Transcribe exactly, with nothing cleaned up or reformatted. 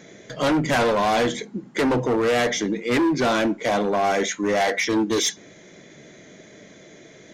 uncatalyzed chemical reaction, enzyme catalyzed reaction, this